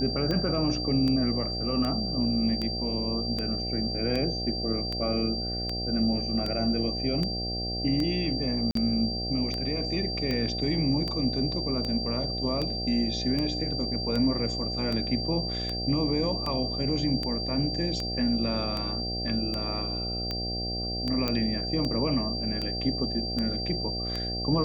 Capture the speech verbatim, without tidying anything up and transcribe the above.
¿Te parece empezamos con el Barcelona, un equipo de nuestro interés y por el cual tenemos una gran devoción? Y eh, me gustaría decir que estoy muy contento con la temporada actual y si bien es cierto que podemos reforzar el equipo, no veo agujeros importantes en la, en la no la alineación, pero bueno, en el equipo, en el equipo. ¿Cómo